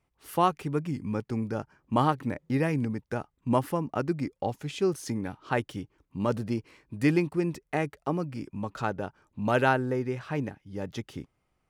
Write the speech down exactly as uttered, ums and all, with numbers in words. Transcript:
ꯐꯥꯈꯤꯕꯒꯤ ꯃꯇꯨꯡꯗ ꯃꯍꯥꯛꯅ ꯏꯔꯥꯏ ꯅꯨꯃꯤꯠꯇ ꯃꯐꯝ ꯑꯗꯨꯒꯤ ꯑꯣꯐꯤꯁꯤꯌꯦꯜꯁꯤꯡꯅ ꯍꯥꯏꯈꯤ ꯃꯗꯨꯗꯤ ꯗꯤꯂꯤꯟꯀ꯭ꯋꯦꯟꯠ ꯑꯦꯛ ꯑꯃꯒꯤ ꯃꯈꯥꯗ ꯃꯔꯥꯜ ꯂꯩꯔꯦ ꯍꯥꯏꯅ ꯌꯥꯖꯈꯤ꯫